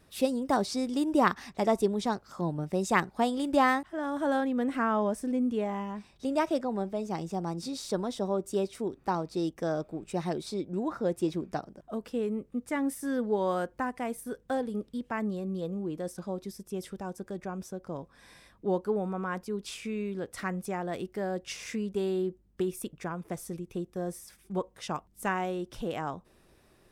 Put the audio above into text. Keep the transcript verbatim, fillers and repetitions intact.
宣引导师 Linda 来到节目上和我们分享，欢迎 Linda。 Hello Hello， 你们好，我是 Linda。 Linda 可以跟我们分享一下吗？你是什么时候接触到这个股权，还有是如何接触到的？ OK， 这样是我大概是二零一八年年尾的时候就是接触到这个 Drum Circle， 我跟我妈妈就去了参加了一个 three day Basic Drum Facilitators Workshop 在 K L。